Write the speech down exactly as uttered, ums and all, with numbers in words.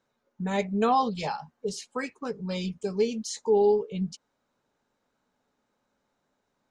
Magnolia is frequently the lead school in